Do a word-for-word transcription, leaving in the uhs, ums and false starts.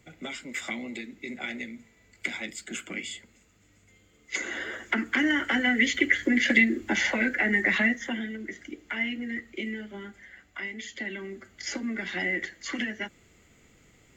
machen Frauen denn in einem Gehaltsgespräch? Am aller, allerwichtigsten für den Erfolg einer Gehaltsverhandlung ist die eigene innere Einstellung zum Gehalt, zu der Sache.